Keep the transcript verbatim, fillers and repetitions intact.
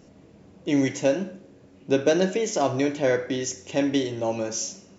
In return the benefits of new therapies can be enormous